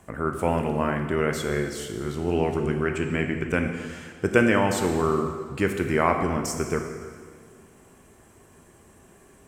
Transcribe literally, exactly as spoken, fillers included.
I heard fall into line, do what I say. It's, it was a little overly rigid maybe, but then, but then they also were gifted the opulence that their